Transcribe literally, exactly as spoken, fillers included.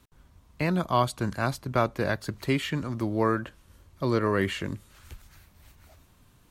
Anna Austen asked about the acceptation of the word alliteration.